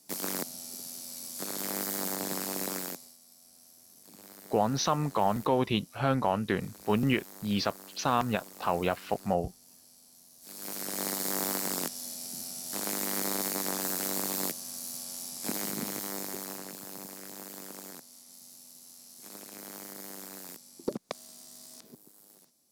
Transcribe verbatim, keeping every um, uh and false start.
廣深港高鐵香港段本月二十三日投入服務。